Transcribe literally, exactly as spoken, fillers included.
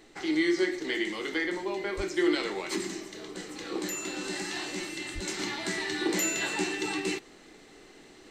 Music to maybe motivate him a little bit. Let's do another one.